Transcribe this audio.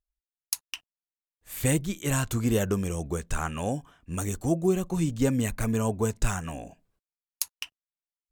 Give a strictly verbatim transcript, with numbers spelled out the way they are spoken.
Bengi iratugire andũ mĩrongo ĩtano magĩkũngũĩra kũhingia mĩaka mĩrongo ĩtano.